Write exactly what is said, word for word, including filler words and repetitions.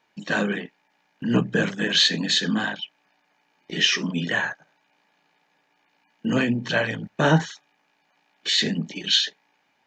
Cabe no perderse en ese mar de su mirada, no entrar en paz y sentirse